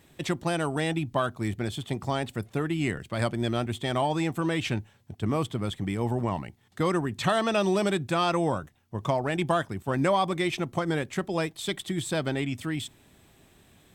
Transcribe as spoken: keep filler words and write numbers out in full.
Financial planner Randy Barkley has been assisting clients for thirty years by helping them understand all the information that to most of us can be overwhelming. Go to retirement unlimited dot org or call Randy Barkley for a no-obligation appointment at eight eight eight, six two seven, eight three